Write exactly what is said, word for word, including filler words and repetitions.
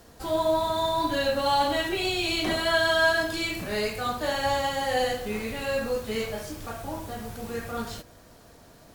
Sont de bonnes mines qui fréquentaient une beauté. Ah si, par contre, vous pouvez prendre